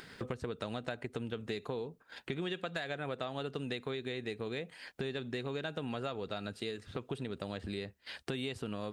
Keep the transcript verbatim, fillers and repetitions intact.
ऊपर से बताऊंगा ताकि तुम जब देखो, क्योंकि मुझे पता है अगर मैं बताऊंगा तो तुम देखो ही गए देखोगे, तो ये जब देखोगे ना तो मजा बहुत आना चाहिए, सब कुछ नहीं बताऊंगा इसलिए। तो ये सुनो,